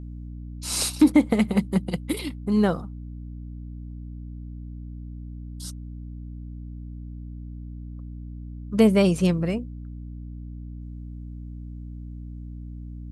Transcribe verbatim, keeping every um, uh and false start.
No. Desde diciembre.